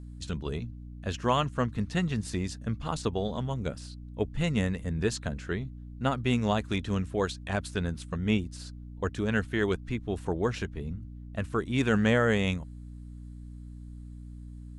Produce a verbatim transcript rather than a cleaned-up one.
reasonably, as drawn from contingencies impossible among us. Opinion in this country, not being likely to enforce abstinence from meats, or to interfere with people for worshiping, and for either marrying